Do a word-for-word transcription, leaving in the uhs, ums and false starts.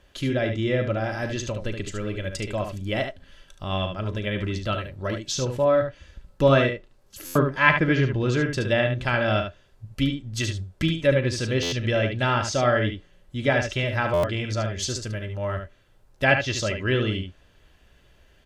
cute idea, but I, I just don't think it's really going to take off yet. Um, I don't think anybody's done it right so far. But for Activision Blizzard to then kind of beat, just beat them into submission and be like, nah, sorry, you guys can't have our games on your system anymore. That's just like really,